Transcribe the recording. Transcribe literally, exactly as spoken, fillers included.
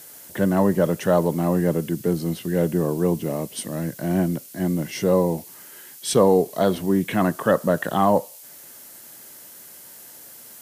okay, now we got to travel, now we got to do business, we got to do our real jobs, right? And and the show. So as we kind of crept back out,